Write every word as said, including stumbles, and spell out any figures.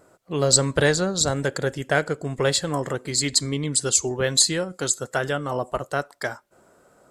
Les empreses han d'acreditar que compleixen els requisits mínims de solvència que es detallen a l'apartat K.